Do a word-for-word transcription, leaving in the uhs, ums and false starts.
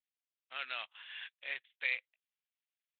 No, no, este,